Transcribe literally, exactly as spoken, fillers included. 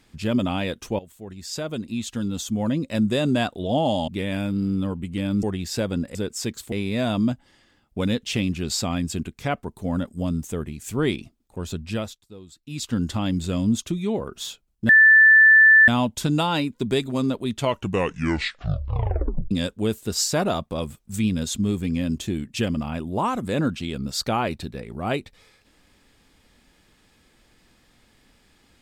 Gemini at twelve forty-seven Eastern this morning, and then that long began or began forty-seven at six a.m. when it changes signs into Capricorn at one thirty-three. Of course, adjust those Eastern time zones to yours. Now, now tonight, the big one that we talked about yesterday, it with the setup of Venus moving into Gemini, a lot of energy in the sky today, right?